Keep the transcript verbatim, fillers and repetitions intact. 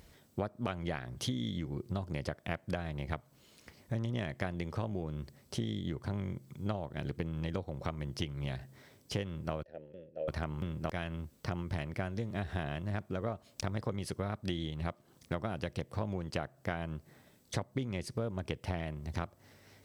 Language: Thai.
วัดบางอย่างที่อยู่นอกเหนือจากแอปได้นะครับอันนี้เนี่ยการดึงข้อมูลที่อยู่ข้างนอกหรือเป็นในโลกของความเป็นจริงเนี่ยเช่นเราทำเราทำการทำแผนการเรื่องอาหารนะครับแล้วก็ทำให้คนมีสุขภาพดีนะครับเราก็อาจจะเก็บข้อมูลจากการช้อปปิ้งในซูเปอร์มาร์เก็ตแทนนะครับ